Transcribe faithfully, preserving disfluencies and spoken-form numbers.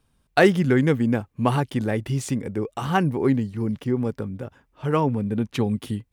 ꯑꯩꯒꯤ ꯂꯣꯏꯅꯕꯤꯅ ꯃꯍꯥꯛꯀꯤ ꯂꯥꯏꯙꯤꯁꯤꯡ ꯑꯗꯨ ꯑꯍꯥꯟꯕ ꯑꯣꯏꯅ ꯌꯣꯟꯈꯤꯕ ꯃꯇꯝꯗ ꯍꯔꯥꯎꯃꯟꯗꯅ ꯆꯣꯡꯈꯤ ꯫